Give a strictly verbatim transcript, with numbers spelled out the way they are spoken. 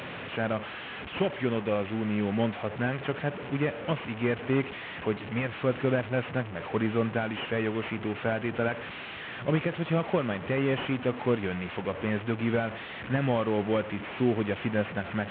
szopjon oda az Unió, mondhatnánk, csak hát ugye azt ígérték, hogy mérföldkövek lesznek, meg horizontális feljogosító feltételek, amiket, hogyha a kormány teljesít, akkor jönni fog a pénzdögivel. Nem arról volt itt szó, hogy a Fidesznek meg